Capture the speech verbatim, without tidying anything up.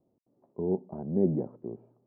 ο ανέγκαχτος.